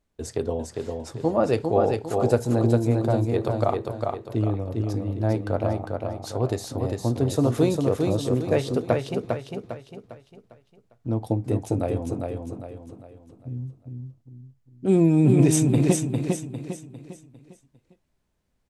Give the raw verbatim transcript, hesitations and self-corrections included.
ですけど、そこまでこう複雑な人間関係とかっていうのは別にないから、そうですね、本当にその雰囲気を楽しみたい人だけのコンテンツなようなようなようなうんですねですねですね。